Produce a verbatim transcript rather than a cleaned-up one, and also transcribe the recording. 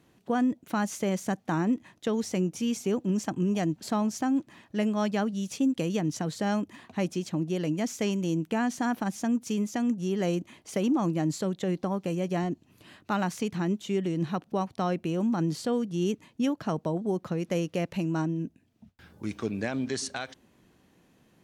軍發射實彈，造成至少五十五人喪生，另外有二千幾人受傷，係自從二零一四年加沙發生戰爭以嚟死亡人數最多嘅一日。巴勒斯坦駐聯合國代表文蘇爾要求保護佢哋嘅平民。We condemn this act.